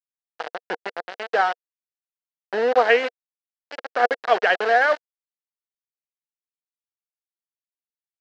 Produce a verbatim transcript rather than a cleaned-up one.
อย่ารู้ไหมตายเป็นข่าวใหญ่ไปแล้ว